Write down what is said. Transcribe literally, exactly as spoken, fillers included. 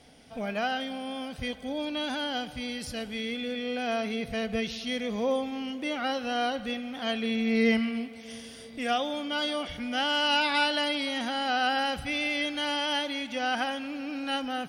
ولا ينفقونها في سبيل الله فبشرهم بعذاب أليم يوم يحمى عليها في نار جهنم